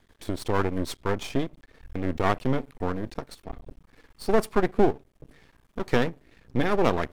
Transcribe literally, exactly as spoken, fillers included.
to start a new spreadsheet, a new document, or a new text file. So that's pretty cool. Okay, now what I'd like